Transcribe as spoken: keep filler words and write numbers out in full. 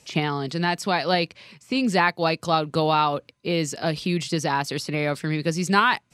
challenge. And that's why, like, seeing Zach Whitecloud go out is a huge disaster scenario for me because he's not